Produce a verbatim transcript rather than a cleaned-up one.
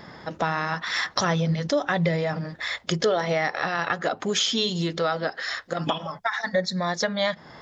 Apa klien itu ada yang gitulah ya, eee, agak pushy gitu, agak gampang marahan dan semacamnya.